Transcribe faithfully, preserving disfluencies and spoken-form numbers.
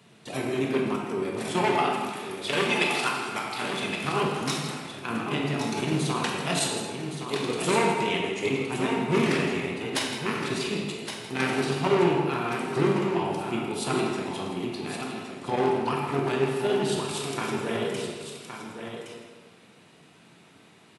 a really good microwave absorber. So if you mix that with lactose in carbon and put it on the inside of the vessel, it will absorb the energy and then re-radiate it back as heat. Now there's a whole uh, group of people selling things on the internet called microwave furnaces, and